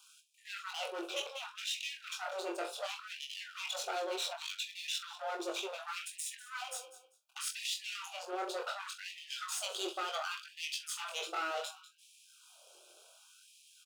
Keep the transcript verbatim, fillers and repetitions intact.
It would take me a risk if it wasn't a flagrant and outrageous violation of the international norms of human rights and civil rights, especially as these norms are covered in the Helsinki Final Act of nineteen seventy-five.